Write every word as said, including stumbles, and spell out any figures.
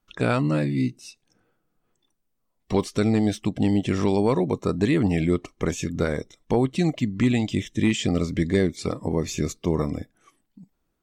Она ведь... Под стальными ступнями тяжелого робота древний лед проседает. Паутинки беленьких трещин разбегаются во все стороны.